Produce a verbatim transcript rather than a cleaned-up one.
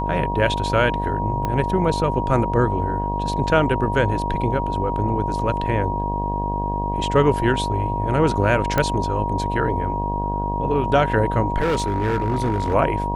I had dashed aside the curtain, and I threw myself upon the burglar, just in time to prevent his picking up his weapon with his left hand. He struggled fiercely, and I was glad of Tressman's help in securing him, although the doctor had come perilously near to losing his life